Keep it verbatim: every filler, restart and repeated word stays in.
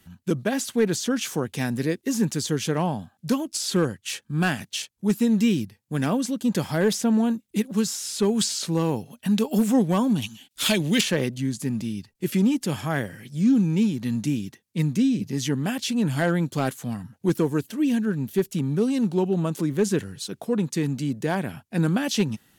The best way to search for a candidate isn't to search at all. Don't search, match with Indeed. When I was looking to hire someone, it was so slow and overwhelming. I wish I had used Indeed. If you need to hire, you need Indeed. Indeed is your matching and hiring platform with over three hundred fifty million global monthly visitors, according to Indeed data, and a matching